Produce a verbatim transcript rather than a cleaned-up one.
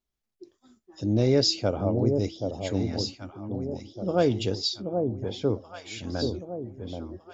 Tenna-as keṛheɣ widak yettcummun, dɣa yeǧǧa-tt. Yasuɛ kecmen.